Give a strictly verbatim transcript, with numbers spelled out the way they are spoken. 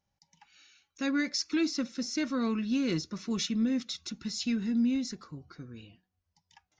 They were exclusive for several years before she moved to pursue her musical career.